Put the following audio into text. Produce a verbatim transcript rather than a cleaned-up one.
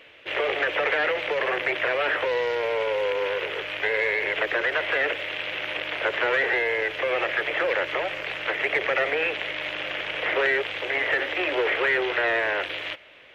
Me otorgaron por mi trabajo de la cadena SER a través de todas las emisoras, ¿no? Así que para mí fue un incentivo, fue una